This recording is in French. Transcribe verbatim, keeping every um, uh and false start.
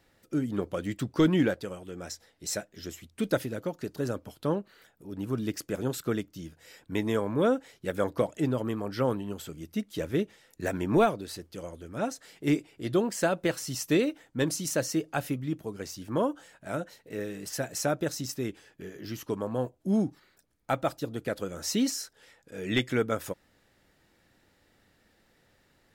Eux, ils n'ont pas du tout connu la terreur de masse. Et ça, je suis tout à fait d'accord que c'est très important au niveau de l'expérience collective. Mais néanmoins, il y avait encore énormément de gens en Union soviétique qui avaient la mémoire de cette terreur de masse. Et, et donc, ça a persisté, même si ça s'est affaibli progressivement, hein, euh, ça, ça a persisté euh, jusqu'au moment où, à partir de quatre-vingt-six, euh, les clubs informels